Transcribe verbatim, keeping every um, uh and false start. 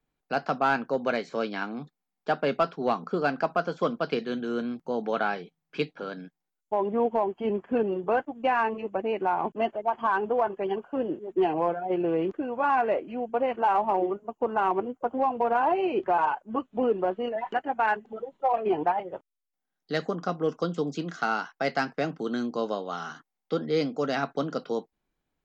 รัฐบาลก็บ่ได้ช่วยหยังจะไปประท้วงคือกันกับประชาชนประเทศอื่นๆก็บ่ได้ผิดเพิ่นของอยู่ของกินขึ้นเบิดทุกอย่างอยู่ประเทศลาวแม้แต่ว่าทางด่วนก็ยังขึ้นอย่างบ่ได้เลยคือว่าแหละอยู่ประเทศลาวเฮาคนลาวมันประท้วงบ่ได้ก็บึกบืนว่าซี่แหละรัฐบาลบ่ได้ช่วยหยังได้และคนขับรถขนส่งสินค้าไปต่างแขวงผู้นึงก็ว่าว่าตนเองก็ได้รับผลกระทบ